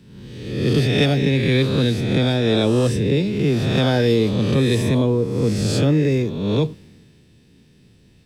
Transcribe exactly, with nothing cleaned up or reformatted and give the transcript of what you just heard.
El tema tiene que ver con el sistema de la U O C T, el sistema de control de sistema de autorización de dos